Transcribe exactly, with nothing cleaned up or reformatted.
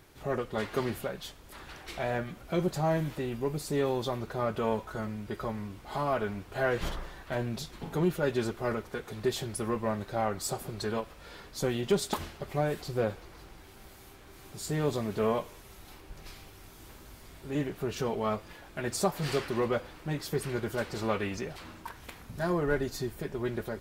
product like Gummy Fledge. Um, over time, the rubber seals on the car door can become hard and perished, and Gummy Fledge is a product that conditions the rubber on the car and softens it up. So you just apply it to the, the seals on the door, leave it for a short while, and it softens up the rubber, makes fitting the deflectors a lot easier. Now we're ready to fit the wind deflector